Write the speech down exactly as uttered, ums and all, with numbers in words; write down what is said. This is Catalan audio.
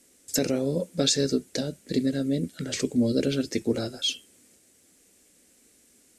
Per aquesta raó va ser adoptat primerament en les locomotores articulades.